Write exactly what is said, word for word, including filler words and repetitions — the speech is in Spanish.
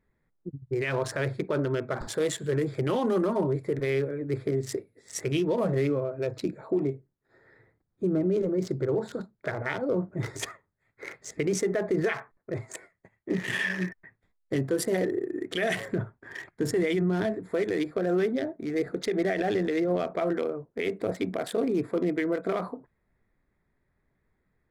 Mirá, vos sabés que cuando me pasó eso, yo le dije, no, no, no, viste, le dije, "Se- seguí vos", le digo a la chica, Juli. Y me mira y me dice, pero vos sos tarado. Vení, sentate ya. Entonces, eh, claro, entonces de ahí en más fue, le dijo a la dueña y le dijo, che, mirá, el Ale le dio a Pablo esto, así pasó y fue mi primer trabajo.